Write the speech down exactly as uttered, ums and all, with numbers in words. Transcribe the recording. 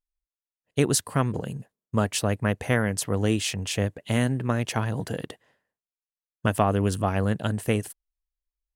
It was crumbling, much like my parents' relationship and my childhood. My father was violent, unfaithful,